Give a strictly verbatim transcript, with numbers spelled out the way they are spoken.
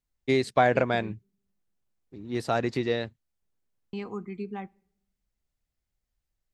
कि स्पाइडरमैन, ये सारी चीजें। ये ओटीटी प्लेटफॉर्म